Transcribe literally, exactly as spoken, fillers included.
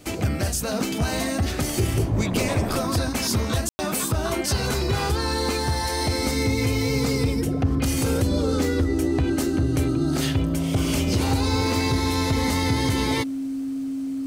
And that's the plan. We're getting closer, so let's have fun tonight. Ooh, yeah.